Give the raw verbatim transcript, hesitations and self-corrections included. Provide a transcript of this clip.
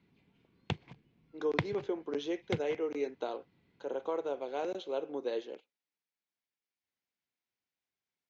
Gaudí va fer un projecte d'aire oriental, que recorda a vegades l'art mudèjar.